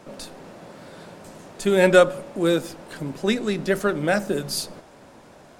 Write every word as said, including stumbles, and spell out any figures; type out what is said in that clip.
to end up with completely different methods